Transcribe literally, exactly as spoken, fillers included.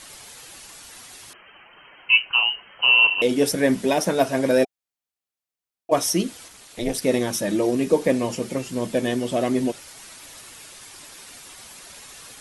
Ellos reemplazan la sangre de o así ellos quieren hacer. Lo único que nosotros no tenemos ahora mismo